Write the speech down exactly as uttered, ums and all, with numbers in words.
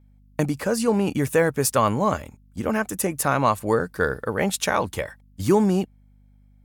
And because you'll meet your therapist online, you don't have to take time off work or arrange childcare. You'll meet